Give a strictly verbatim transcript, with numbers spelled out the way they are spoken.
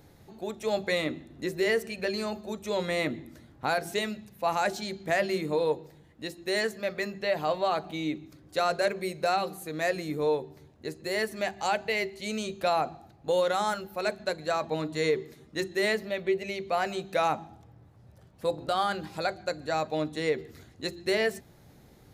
कूचों पे, जिस देश की गलियों कूचों में हर सिमत फहाशी फैली हो, जिस देश में बिनते हवा की चादर भी दाग से मैली हो, जिस देश में आटे चीनी का बहरान फलक तक जा पहुँचे, जिस देश में बिजली पानी का फुकदान हलक तक जा पहुँचे, जिस देश